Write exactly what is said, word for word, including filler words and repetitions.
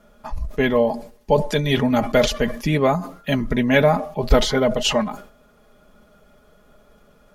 però pot tenir una perspectiva en primera o tercera persona.